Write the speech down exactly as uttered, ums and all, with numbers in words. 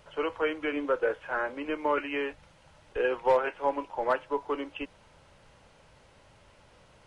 رو پایین بیاریم و در تأمین مالی واحد هامون کمک بکنیم که